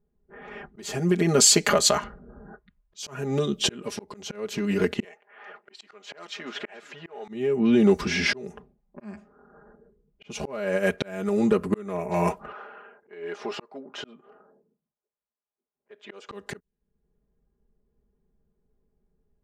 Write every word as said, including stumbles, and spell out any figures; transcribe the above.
Hvis han vil ind og sikre sig, så er han nødt til at få konservative i regering. Hvis de konservative skal have fire år mere ude i en opposition, mm. så tror jeg, at der er nogen, der begynder at øh, få så god tid, at de også godt kan